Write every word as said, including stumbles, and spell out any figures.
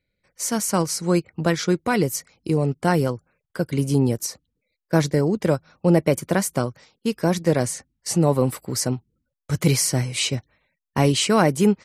Сосал свой большой палец, и он таял, как леденец. Каждое утро он опять отрастал, и каждый раз с новым вкусом. Потрясающе! А еще один